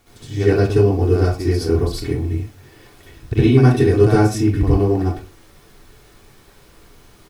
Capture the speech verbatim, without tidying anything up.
žiadateľom o dotácie z Európskej únie. Prijímatelia dotácií by ponovom na